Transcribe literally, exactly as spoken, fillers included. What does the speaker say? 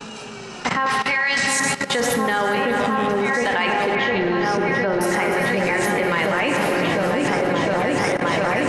Have parents just knowing that I could choose those kinds of figures in my life.